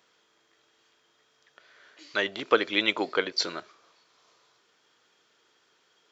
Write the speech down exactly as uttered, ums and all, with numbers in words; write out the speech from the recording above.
найди поликлинику калицино